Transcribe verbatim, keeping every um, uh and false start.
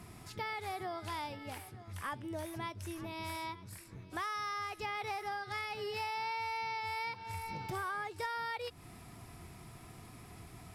Carer l'oreille, Abnol Matinet, Macarer l'oreille, Tajdari.